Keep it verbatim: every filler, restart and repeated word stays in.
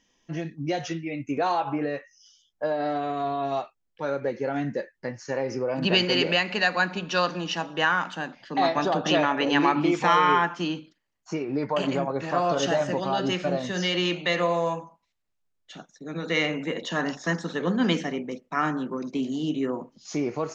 un viaggio indimenticabile. Uh, poi vabbè, chiaramente penserei sicuramente dipenderebbe anche, anche da quanti giorni ci abbiamo, cioè insomma eh, quanto cioè, prima certo, veniamo lì, avvisati. Lì poi, sì, lì poi eh, diciamo che però, cioè, tempo secondo te differenza. Funzionerebbero, cioè, secondo te, cioè nel senso, secondo me sarebbe il panico, il delirio. Sì, forse